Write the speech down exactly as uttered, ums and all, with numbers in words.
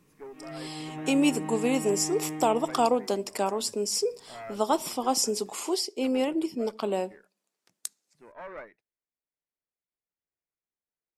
Imi deg ubrid-nsen teṭṭerḍeq rruda n tkeṛṛust-nsen, dɣa teffeɣ-asen seg ufus imiren i tenneqlab.